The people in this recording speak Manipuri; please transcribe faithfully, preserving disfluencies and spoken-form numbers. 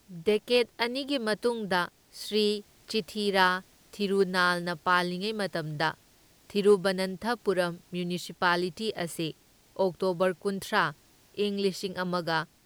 ꯗꯦꯀꯦꯗ ꯑꯅꯤꯒꯤ ꯃꯇꯨꯡꯗ ꯁ꯭ꯔꯤ ꯆꯤꯊꯤꯔꯥ ꯊꯤꯔꯨꯅꯥꯜꯅ ꯄꯥꯜꯂꯤꯉꯩ ꯃꯇꯝꯗ ꯊꯤꯔꯨꯕꯅꯟꯊꯄꯨꯔꯝ ꯃ꯭ꯌꯨꯅꯤꯁꯤꯄꯥꯂꯤꯇꯤ ꯑꯁꯤ ꯑꯣꯛꯇꯣꯕꯔ ꯀꯨꯟꯊ꯭ꯔꯥ, ꯢꯪ ꯂꯤꯁꯤꯡ ꯑꯃꯒ